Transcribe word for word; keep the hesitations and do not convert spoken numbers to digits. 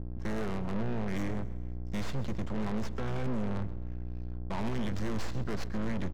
C'était euh, vraiment des, des films qui étaient tournés en Espagne. Euh, apparemment, il les faisait aussi parce qu'il était